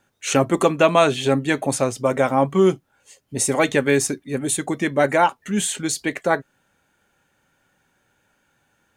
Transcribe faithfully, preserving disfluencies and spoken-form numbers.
Je suis un peu comme Damas, j'aime bien quand ça se bagarre un peu, mais c'est vrai qu'il y avait ce, il y avait ce côté bagarre plus le spectacle.